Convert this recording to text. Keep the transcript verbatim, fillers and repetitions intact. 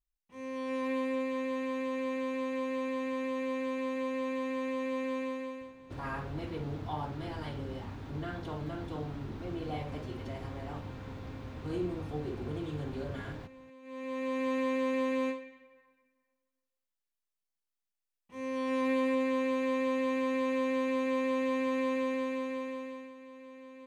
ตาไม่เป็นมุกออนไม่อะไรเลยอ่ะนั่งจมนั่งจมไม่มีแรงกระจิกกระใจทำอะไรแล้วเฮ้ยมึงโควิดกูไม่ได้มีเงินเยอะนะ